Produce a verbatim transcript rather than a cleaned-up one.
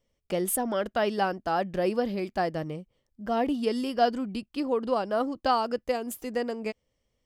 ಕೆಲ್ಸ ಮಾಡ್ತಾ ಇಲ್ಲ ಅಂತ ಡ್ರೈವರ್ ಹೇಳ್ತಾ ಇದಾನೆ. ಗಾಡಿ ಎಲ್ಲಿಗಾದ್ರೂ ಡಿಕ್ಕಿ ಹೊಡ್ದು ಅನಾಹುತ ಆಗತ್ತೆ ಅನ್ಸ್ತಿದೆ ನಂಗೆ.